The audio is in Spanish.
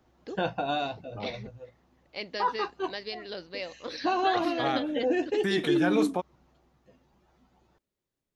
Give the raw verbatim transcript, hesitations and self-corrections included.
¿Tú? Entonces, más bien los veo. Ah, sí, que ya los